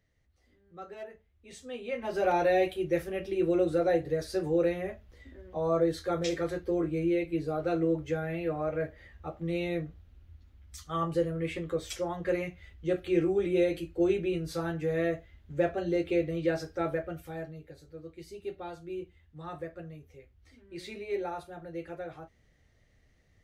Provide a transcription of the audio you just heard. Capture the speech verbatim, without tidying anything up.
मगर इसमें ये नज़र आ रहा है कि डेफिनेटली वो लोग ज़्यादा एग्रेसिव हो रहे हैं और इसका मेरे ख्याल से तोड़ यही है कि ज़्यादा लोग जाएं और अपने आर्म्स एंड एम्यूनिशन को स्ट्रॉन्ग करें, जबकि रूल ये है कि कोई भी इंसान जो है वेपन लेके नहीं जा सकता, वेपन फायर नहीं कर सकता। तो किसी के पास भी वहाँ वेपन नहीं थे, इसीलिए लास्ट में आपने देखा था